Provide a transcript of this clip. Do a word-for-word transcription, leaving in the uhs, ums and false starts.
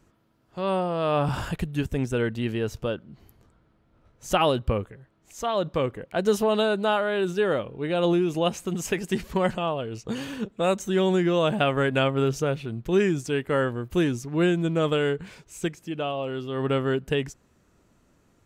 Uh, I could do things that are devious, but solid poker. Solid poker. I just want to not write a zero. We got to lose less than sixty-four dollars. That's the only goal I have right now for this session. Please, Jay Carver, please win another sixty dollars or whatever it takes